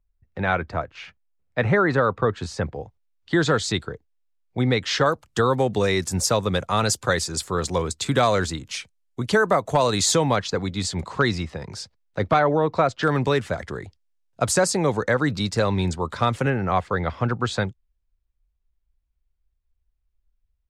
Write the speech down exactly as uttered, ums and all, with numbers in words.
and out of touch. At Harry's, our approach is simple. Here's our secret. We make sharp, durable blades and sell them at honest prices for as low as two dollars each. We care about quality so much that we do some crazy things, like buy a world-class German blade factory. Obsessing over every detail means we're confident in offering one hundred percent